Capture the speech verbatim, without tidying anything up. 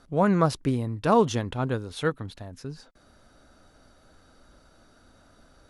One must be indulgent under the circumstances.